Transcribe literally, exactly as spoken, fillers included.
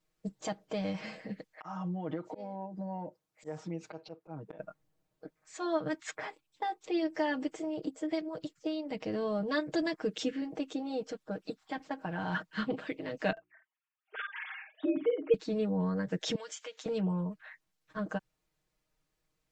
行っちゃって。ああ、もう旅で、行の休み使っちゃったみたいな。そう、まあ、疲れたっていうか、別にいつでも行っていいんだけど、なんとなく気分的にちょっと行っちゃったから、あんまりなんか、気分的にも、なんか気持ち的にも、なんか